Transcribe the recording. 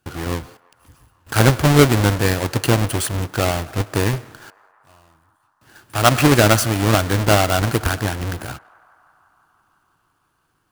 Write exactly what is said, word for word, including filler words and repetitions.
가정폭력이 있는데 어떻게 하면 좋습니까? 그럴 때 바람 피우지 않았으면 이혼 안 된다라는 게 답이 아닙니다.